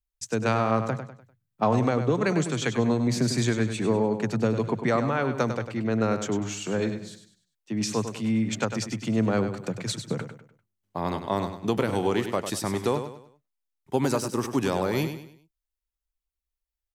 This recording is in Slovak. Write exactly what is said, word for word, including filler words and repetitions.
Teda, tak, a oni majú dobré mužstvo, však ono, myslím si, že veď, o, keď to dajú dokopy, ale majú tam také mená, čo už, hej, tie výsledky, štatistiky nemajú také super. Áno, áno, dobre hovoríš, páči sa mi to. Poďme zase trošku ďalej.